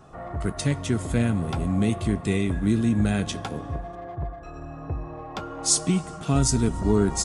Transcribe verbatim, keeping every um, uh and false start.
Protect your family and make your day really magical. Speak positive words